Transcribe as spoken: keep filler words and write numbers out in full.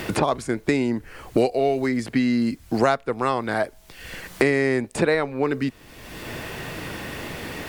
the topics and theme will always be wrapped around that. And today I'm going to be